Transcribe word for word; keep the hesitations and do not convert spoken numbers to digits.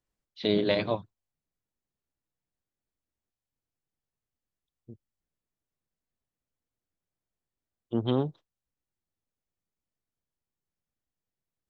Sí, lejos. Ujú.